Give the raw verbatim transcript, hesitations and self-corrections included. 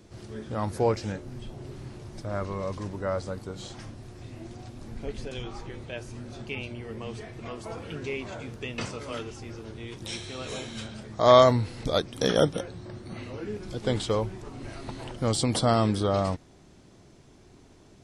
You know, I'm fortunate to have a, a group of guys like this. Coach said it was your best game. You were most the most engaged you've been so far this season. Do you, do you feel that way? Um, I, I, I think so. You know, sometimes. Um,